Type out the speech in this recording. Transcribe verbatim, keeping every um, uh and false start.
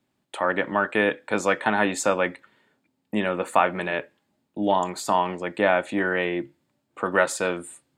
target market, because like kind of how you said, like, you know, the five minute long songs, like, yeah, if you're a progressive